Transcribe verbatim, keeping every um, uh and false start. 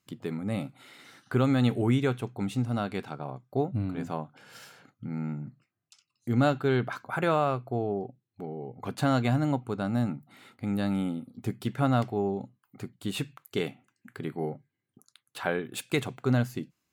때문에 그런 면이 오히려 조금 신선하게 다가왔고 음. 그래서 음, 음악을 막 화려하고 뭐 거창하게 하는 것보다는 굉장히 듣기 편하고 듣기 쉽게 그리고 잘 쉽게 접근할 수 있